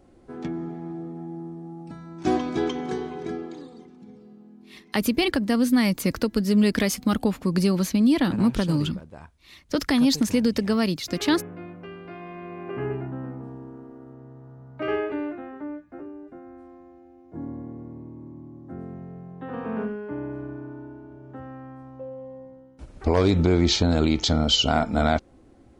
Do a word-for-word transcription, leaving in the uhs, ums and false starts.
А теперь, когда вы знаете, кто под землей красит морковку и где у вас Венера, мы продолжим. Тут, конечно, следует и говорить, что часто Plovidbe više ne liče na, ša, na naš